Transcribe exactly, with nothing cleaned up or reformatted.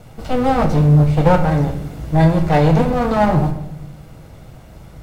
明神の広場に何か入れ物を持って